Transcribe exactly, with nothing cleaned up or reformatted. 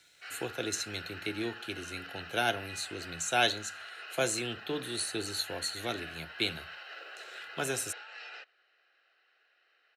O fortalecimento interior que eles encontraram em suas mensagens faziam todos os seus esforços valerem a pena. Mas essas